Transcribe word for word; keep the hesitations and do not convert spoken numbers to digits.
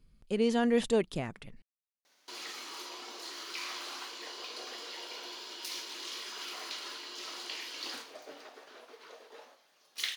It is understood, Captain.